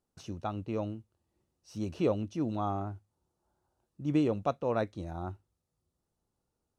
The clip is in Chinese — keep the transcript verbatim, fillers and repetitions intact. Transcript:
受当中，是会去用酒吗？你要用巴肚来行？